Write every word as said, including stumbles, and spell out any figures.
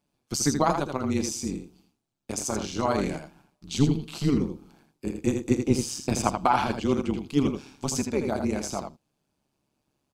Você guarda para mim esse, essa joia de um quilo, essa barra de ouro de um quilo, você pegaria essa